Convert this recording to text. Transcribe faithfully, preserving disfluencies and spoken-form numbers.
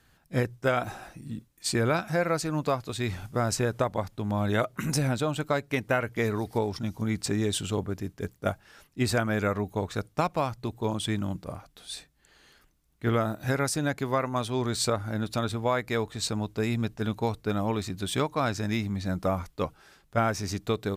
että siellä Herra sinun tahtosi pääsee tapahtumaan ja sehän se on se kaikkein tärkein rukous, niin kuin itse Jeesus opetit, että Isä meidän rukoukset, tapahtukoon sinun tahtosi. Kyllä Herra sinäkin varmaan suurissa, en nyt sanoisi vaikeuksissa, mutta ihmettelyn kohteena olisit, jos jokaisen ihmisen tahto pääsisi toteutumaan